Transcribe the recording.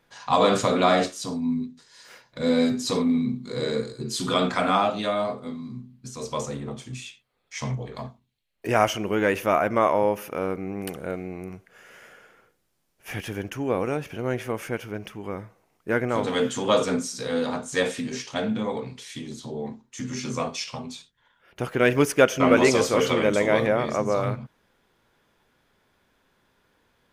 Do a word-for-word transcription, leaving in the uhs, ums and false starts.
Aber im Vergleich zum, äh, zum, äh, zu Gran Canaria ähm, ist das Wasser hier natürlich schon ruhiger. Ja, schon ruhiger. Ich war einmal auf ähm, ähm, Fuerteventura, oder? Ich bin immer nicht auf Fuerteventura. Ja, genau. Fuerteventura sind, äh, hat sehr viele Strände und viel so typische Sandstrand. Doch, genau. Ich musste gerade schon Dann muss überlegen, es das war schon wieder länger Fuerteventura her, gewesen aber sein.